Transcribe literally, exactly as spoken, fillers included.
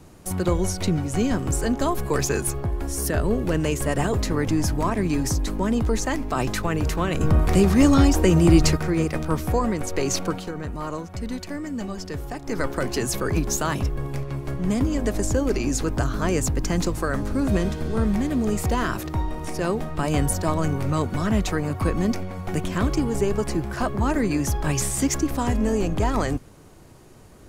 hospitals to museums and golf courses. So when they set out to reduce water use twenty percent by twenty twenty, they realized they needed to create a performance-based procurement model to determine the most effective approaches for each site. Many of the facilities with the highest potential for improvement were minimally staffed. So by installing remote monitoring equipment, the county was able to cut water use by sixty-five million gallons